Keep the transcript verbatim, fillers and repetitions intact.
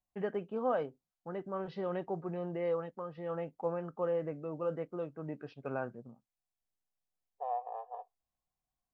এটাতে কি হয়, অনেক মানুষের অনেক ওপিনিয়ন দেয়, অনেক মানুষের অনেক কমেন্ট করে, দেখবে ওগুলো দেখলেও একটু ডিপ্রেশন চলে আসবে তোমার। হ্যাঁ, হ্যাঁ, হ্যাঁ।